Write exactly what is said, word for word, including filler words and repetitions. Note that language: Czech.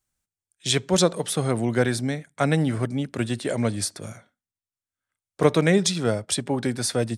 že pořad obsahuje vulgarismy a není vhodný pro děti a mladistvé. Proto nejdříve připoutejte své děti